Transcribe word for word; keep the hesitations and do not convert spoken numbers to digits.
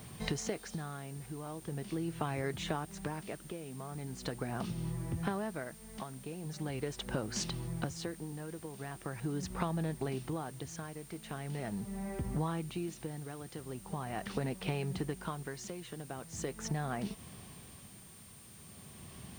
to six nine, who ultimately fired shots back at Game on Instagram. However, on Game's latest post, a certain notable rapper who's prominently blood decided to chime in. Y G's been relatively quiet when it came to the conversation about six nine.